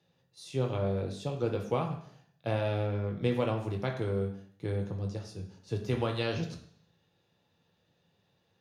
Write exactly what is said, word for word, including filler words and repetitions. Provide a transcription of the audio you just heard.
sur, heu, sur God of War. Heu, mais voilà, on voulait pas que que comment dire? Ce ce témoignage